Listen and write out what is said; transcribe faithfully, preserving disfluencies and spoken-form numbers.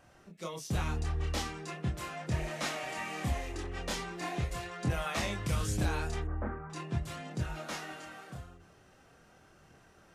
Gonna stop. No, I ain't gonna stop.